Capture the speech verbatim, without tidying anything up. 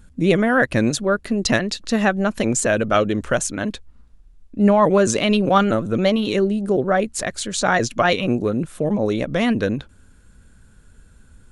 The Americans were content to have nothing said about impressment, nor was any one of the many illegal rights exercised by England formally abandoned.